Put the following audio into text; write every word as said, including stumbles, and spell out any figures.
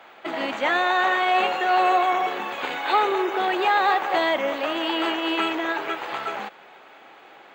जाए तो हमको याद कर लेना।